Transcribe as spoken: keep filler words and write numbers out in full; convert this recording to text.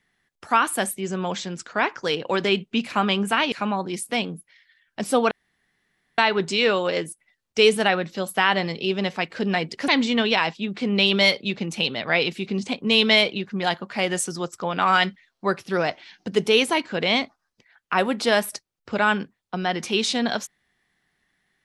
process these emotions correctly, or they become anxiety, become all these things. And so what I would do is days that I would feel sad, and even if I couldn't, I sometimes, you know, yeah, if you can name it, you can tame it, right? If you can t- name it, you can be like, okay, this is what's going on, work through it. But the days I couldn't, I would just put on a meditation of